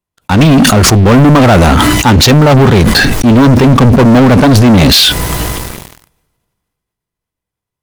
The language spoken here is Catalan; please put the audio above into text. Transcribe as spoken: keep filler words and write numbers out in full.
A mi el futbol no m'agrada, em sembla avorrit i no entenc com pot moure tants diners.